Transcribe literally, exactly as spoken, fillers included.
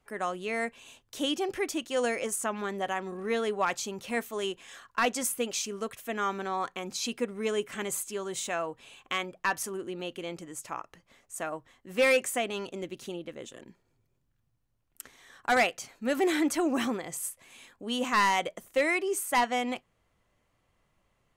all year. Kate in particular is someone that I'm really watching carefully. I just think she looked phenomenal and she could really kind of steal the show and absolutely make it into this top. So very exciting in the bikini division. All right, moving on to wellness. We had thirty-seven